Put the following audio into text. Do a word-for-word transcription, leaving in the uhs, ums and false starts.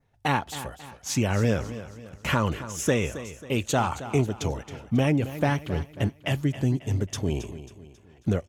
Apps for C R M, accounting, sales, H R, inventory, manufacturing, and everything in between. And they're